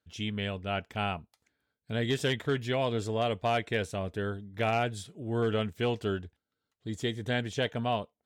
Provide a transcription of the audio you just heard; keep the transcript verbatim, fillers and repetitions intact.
gmail dot com. And I guess I encourage you all, there's a lot of podcasts out there. God's Word Unfiltered. Please take the time to check them out.